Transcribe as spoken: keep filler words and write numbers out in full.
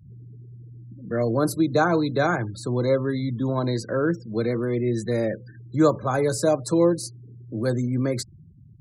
Bro, once we die, we die. So whatever you do on this earth, whatever it is that you apply yourself towards, whether you make